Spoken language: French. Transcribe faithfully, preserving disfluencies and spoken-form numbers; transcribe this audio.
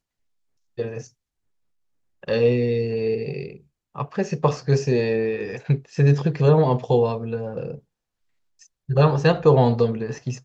Et, et après, c'est parce que c'est c'est des trucs vraiment improbables. euh, Vraiment, c'est un peu random le- ce qui se